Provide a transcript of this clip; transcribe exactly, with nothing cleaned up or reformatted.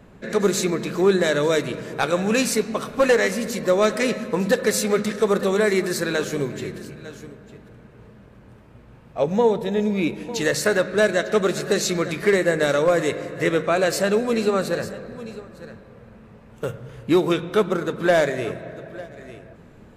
قبر سیمټي کول ناروا دي هغه مولوي صاحب په خپل راځي چې دوا کوي همدغه سیمټي قبر ته ولاړ یې د سره لاسونه اوچتي او ما ورته نن وي چې دا ستا د پلار دا قبر چې ته سیمټي کړی دا ناروا دی دی به په اسانه ومني زما سره یو خو قبر د پلار دی